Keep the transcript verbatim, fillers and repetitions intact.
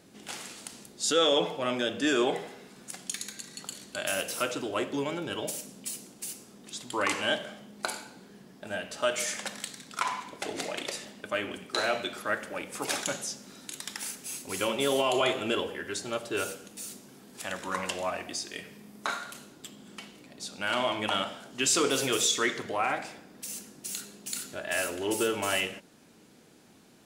So what I'm going to do, I add a touch of the light blue in the middle, just to brighten it, and then a touch of the white. If I would grab the correct white for once. We don't need a lot of white in the middle here, just enough to kind of bring it alive, you see. Okay, so now I'm gonna, just so it doesn't go straight to black, I'm gonna add a little bit of my